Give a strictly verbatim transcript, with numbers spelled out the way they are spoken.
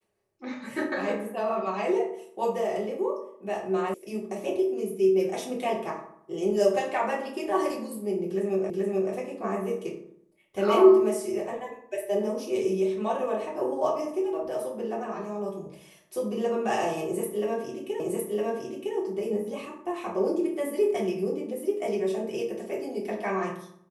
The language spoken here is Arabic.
باحط سبع معالق وأفضل أقلّبه ب مع يبقى فاكك من الزيت، ما يبقاش مكلكع، لإن لو كلكع بدري كده هيبوظ منِّك، لازم يبقى لازم يبقى فاكك مع الزيت كده، تمام، آه. تمشّي أنا ما باستناهوش ي يحمر ولا حاجة، وهو أبيض كده بابدأ أصُب اللبن عليه على طول، تصُبّي اللبن بقى يعني إزازة اللبن في إيدِك كده إزازة اللبن في إيدِك كده وتبدئي تنزّلي حبّة، حبّة، وأنتِ بتنزّلي تقلّبي، وأنتِ بتنزّلي تقلّبي عشان ت إيه، تتفادي إنه يكلكع معاكِ.